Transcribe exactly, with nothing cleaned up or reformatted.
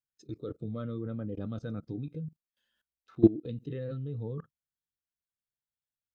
el cuerpo humano de una manera más anatómica, tú entrenas mejor